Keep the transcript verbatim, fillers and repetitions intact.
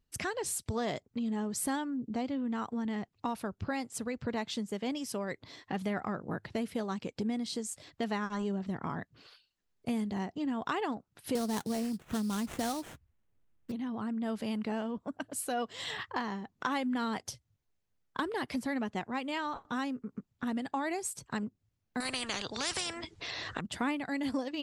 it's kind of split. You know, some, they do not want to offer prints, reproductions of any sort of their artwork. They feel like it diminishes the value of their art. And, uh, you know, I don't feel that way for myself. You know, I'm no Van Gogh. so uh, I'm not, I'm not concerned about that. Right now, I'm, I'm an artist. I'm earning a living. I'm trying to earn a living